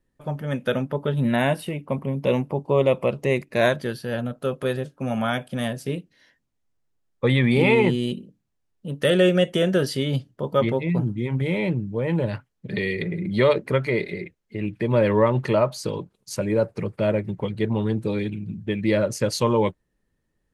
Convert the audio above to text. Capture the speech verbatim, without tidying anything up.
complementar un poco el gimnasio y complementar un poco la parte de cardio, o sea, no todo puede ser como máquina y así. Oye, bien, Y, y entonces le voy metiendo, sí, poco a poco. bien, bien, bien, buena. Eh, yo creo que eh, el tema de run clubs o salir a trotar en cualquier momento del, del día, sea solo o